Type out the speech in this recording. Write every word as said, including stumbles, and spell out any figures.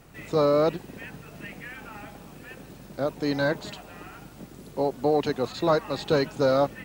third. At the next. Oh, Baltic, a slight mistake there.